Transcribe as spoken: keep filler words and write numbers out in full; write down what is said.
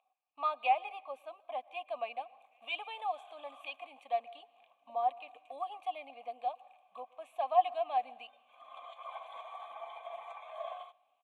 మా గ్యాలరీ కోసం ప్రత్యేకమైన విలువైన వస్తువులను సేకరించడానికి మార్కెట్ ఊహించలేని విధంగా గొప్ప సవాలుగా మారింది.